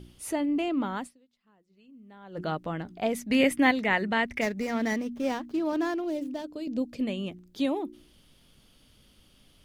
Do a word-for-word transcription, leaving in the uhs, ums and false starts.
Sunday ਮਾਸ ਨਾ ਲਗਾ ਪਾਉਣਾ। ਐਸ ਬੀ ਐਸ ਨਾਲ ਗੱਲਬਾਤ ਕਰਦਿਆਂ ਉਹਨਾਂ ਨੇ ਕਿਹਾ ਕਿ ਉਹਨਾਂ ਨੂੰ ਇਸ ਦਾ ਕੋਈ ਦੁੱਖ ਨਹੀਂ ਹੈ। ਕਿਉਂ?